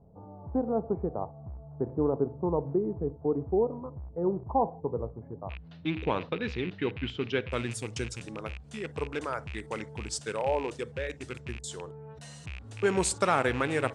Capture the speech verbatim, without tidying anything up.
per la società, perché una persona obesa e fuori forma è un costo per la società, in quanto ad esempio più soggetto all'insorgenza di malattie e problematiche quali il colesterolo, diabete, ipertensione. Come mostrare in maniera